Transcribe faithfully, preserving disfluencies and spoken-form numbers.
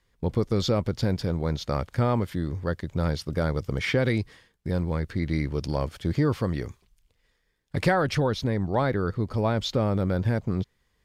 We'll put those up at ten ten wins dot com. If you recognize the guy with the machete, the N Y P D would love to hear from you. A carriage horse named Ryder, who collapsed on a Manhattan